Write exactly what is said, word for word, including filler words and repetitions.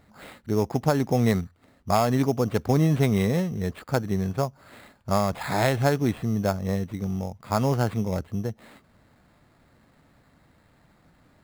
그리고 구팔육공님 사십칠 번째 본인 생일 예, 축하드리면서 어, 잘 살고 있습니다. 예, 지금 뭐 간호사신 것 같은데